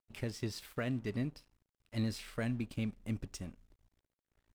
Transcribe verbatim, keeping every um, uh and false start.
because his friend didn't, and his friend became impotent.